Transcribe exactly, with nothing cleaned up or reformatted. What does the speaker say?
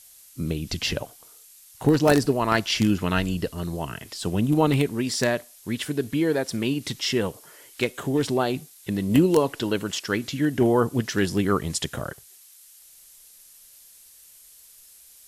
made to chill. Coors Light is the one I choose when I need to unwind. So when you want to hit reset, reach for the beer that's made to chill. Get Coors Light in the new look delivered straight to your door with Drizzly or Instacart.